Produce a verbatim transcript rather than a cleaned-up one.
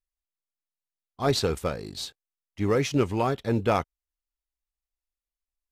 Isophase, duration of light and dark.